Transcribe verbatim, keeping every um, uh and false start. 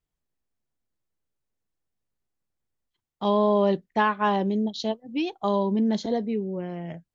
اه بتاع منة شلبي اه منة شلبي و...